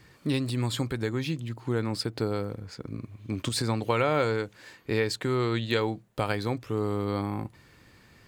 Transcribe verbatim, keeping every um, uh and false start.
Il y a une dimension pédagogique du coup là dans, cette, euh, dans tous ces endroits-là. Euh, et est-ce qu'il y a par exemple euh, un,